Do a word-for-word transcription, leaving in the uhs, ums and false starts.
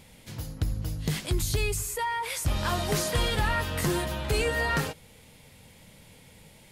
And she says, I wish that I could be like